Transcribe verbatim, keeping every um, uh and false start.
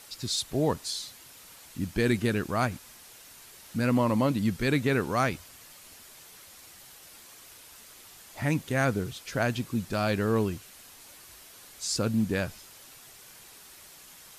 It's to sports. You better get it right. Met him on a Monday. You better get it right. Hank Gathers tragically died early. Sudden death.